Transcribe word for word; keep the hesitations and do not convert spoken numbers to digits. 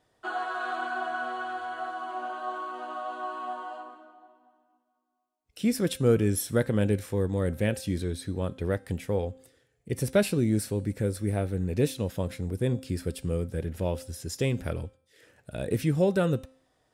Key switch mode is recommended for more advanced users who want direct control. It's especially useful because we have an additional function within key switch mode that involves the sustain pedal. Uh, if you hold down the